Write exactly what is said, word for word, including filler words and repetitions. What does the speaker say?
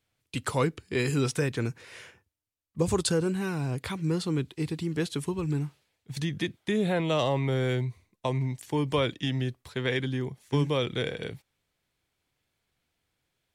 Die Kuip øh, hedder stadionet. Hvorfor har du taget den her kamp med som et, et af dine bedste fodboldminder? Fordi det, det handler om, øh, om fodbold i mit private liv. Fodbold... Øh,